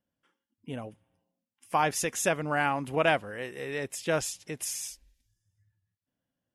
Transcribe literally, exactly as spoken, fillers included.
you know, five, six, seven rounds, whatever. It, it, it's just, it's,